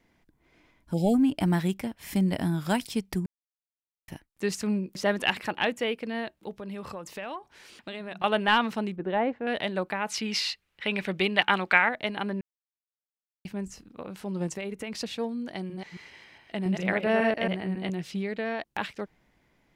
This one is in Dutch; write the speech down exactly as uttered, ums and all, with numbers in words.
Romy en Marieke vinden een ratje toe. Dus toen zijn we het eigenlijk gaan uittekenen op een heel groot vel, waarin we alle namen van die bedrijven en locaties gingen verbinden aan elkaar. En aan een gegeven moment vonden we een tweede tankstation en, en een derde en, en, en een vierde. Eigenlijk door